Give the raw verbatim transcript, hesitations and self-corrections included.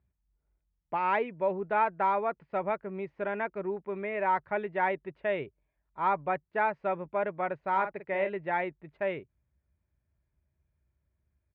पाइ बहुधा दावतसभक मिश्रणक रूपमे राखल जाइत छै आ बच्चासभपर बरसात कयल जाइत छै।